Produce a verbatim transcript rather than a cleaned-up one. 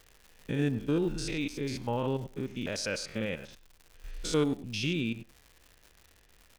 and then build the state space model with the S S command. So G